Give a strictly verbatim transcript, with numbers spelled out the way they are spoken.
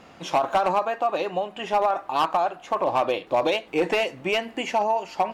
সরকার হবে তবে মন্ত্রিসভার আকার ছোট হবে, তবে এতে বিএনপি সহ